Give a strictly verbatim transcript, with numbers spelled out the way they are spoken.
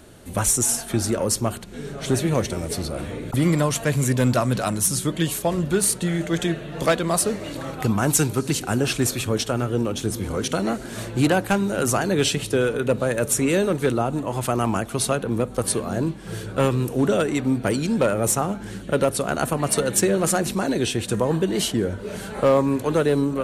was es für Sie ausmacht, Schleswig-Holsteiner zu sein. Wen genau sprechen Sie denn damit an? Ist es wirklich von bis die, durch die breite Masse? Gemeint sind wirklich alle Schleswig-Holsteinerinnen und Schleswig-Holsteiner. Jeder kann seine Geschichte dabei erzählen und wir laden auch auf einer Microsite im Web dazu ein ähm, oder eben bei Ihnen, bei R S H, äh, dazu ein, einfach mal zu erzählen, was ist eigentlich meine Geschichte, warum bin ich hier? Ähm, unter dem